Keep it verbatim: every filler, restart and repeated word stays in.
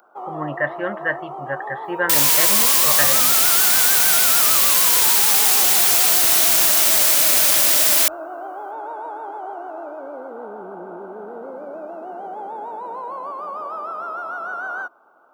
Comunicacions de tipus excessivament tècnic o acadèmic.